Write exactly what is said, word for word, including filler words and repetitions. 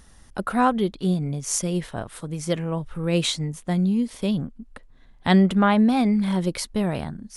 A crowded inn is safer for these little operations than you think, and my men have experience.